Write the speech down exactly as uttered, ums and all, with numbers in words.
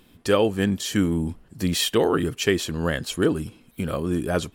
delve into the story of Chasing Rents, really, you know, as a